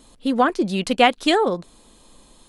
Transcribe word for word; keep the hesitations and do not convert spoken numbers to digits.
He wanted you to get killed.